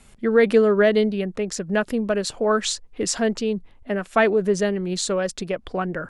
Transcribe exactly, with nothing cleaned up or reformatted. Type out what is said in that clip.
Your regular red Indian thinks of nothing but his horse, his hunting, and a fight with his enemies so as to get plunder.